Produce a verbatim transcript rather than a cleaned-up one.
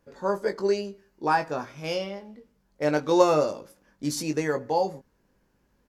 perfectly like a hand and a glove. You see, they are both